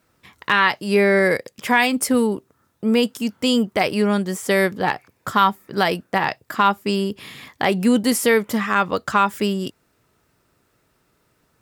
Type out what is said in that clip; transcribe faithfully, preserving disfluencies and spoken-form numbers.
Uh, you're trying to make you think that you don't deserve that coffee, like that coffee, like you deserve to have a coffee